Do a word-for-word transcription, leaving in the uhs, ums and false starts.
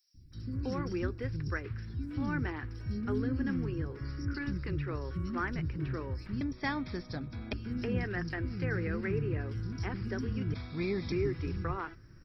four-wheel disc brakes, floor mats, aluminum wheels, cruise control, climate control, sound system, A M F M stereo radio, F W D, rear, rear defrost.